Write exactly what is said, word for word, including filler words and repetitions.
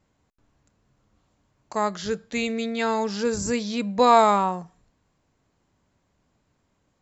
как же ты меня уже заебал